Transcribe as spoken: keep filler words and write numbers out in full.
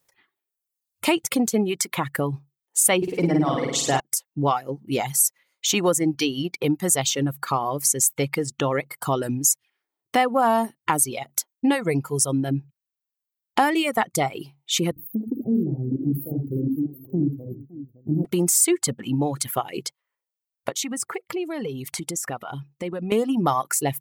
Kate continued to cackle, safe in the knowledge that, while, yes, she was indeed in possession of calves as thick as Doric columns, there were, as yet, no wrinkles on them. Earlier that day, she had been suitably mortified, but she was quickly relieved to discover they were merely marks left